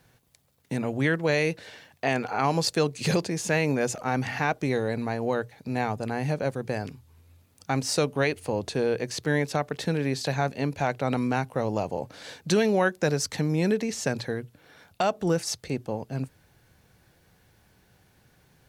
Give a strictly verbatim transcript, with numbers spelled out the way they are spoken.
in a weird way, and I almost feel guilty saying this, I'm happier in my work now than I have ever been. I'm so grateful to experience opportunities to have impact on a macro level. Doing work that is community-centered, uplifts people, and